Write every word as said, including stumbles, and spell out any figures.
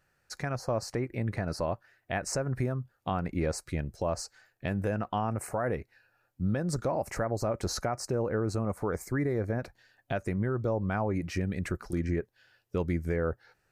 Kennesaw State in Kennesaw at seven p.m. on E S P N Plus. And then on Friday, men's golf travels out to Scottsdale, Arizona for a three-day event at the Mirabel Maui Gym Intercollegiate. They'll be there